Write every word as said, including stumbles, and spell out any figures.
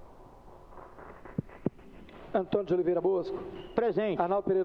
Antônio de Oliveira Bosco. Presente. Arnaldo Pereira